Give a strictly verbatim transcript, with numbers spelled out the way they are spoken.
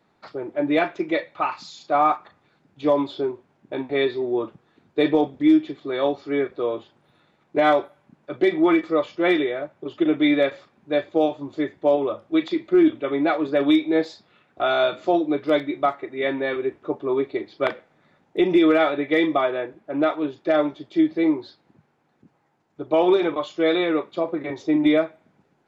and they had to get past Stark, Johnson and Hazelwood. They bowled beautifully, all three of those. Now, a big worry for Australia was going to be their their fourth and fifth bowler, which it proved. I mean, that was their weakness. Uh, Fulton had dragged it back at the end there with a couple of wickets, but India were out of the game by then, and that was down to two things. The bowling of Australia up top against India,